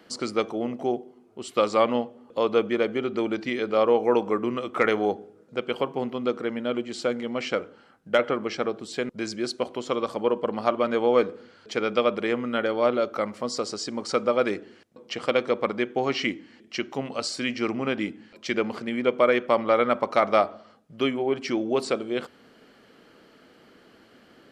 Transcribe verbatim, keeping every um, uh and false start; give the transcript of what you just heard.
زده کوونکو استادانو او د بیرابیر دولتي ادارو غړو ګډون کړي وو د پیښور پوهنتون د کریمینالوجي څنګه مشر ډاکټر بشارت حسین د اس بي اس پښتو سره د خبرو پر مهال باندې وویل چې دغه دریم نړیوال کانفرنس اساسي مقصد دغه دی چې خلک پر دې پوه شي چې کوم اصلي جرمونه دي چې د مخنیوي لپاره یې پاملرنه پکار ده. دوی وویل چې اووه څلوېښت